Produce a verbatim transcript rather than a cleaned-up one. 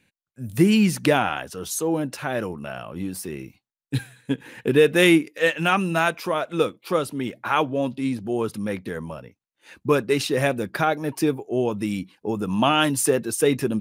these guys are so entitled now, you see, that they, and I'm not trying, look, trust me, I want these boys to make their money, but they should have the cognitive or the, or the mindset to say to them,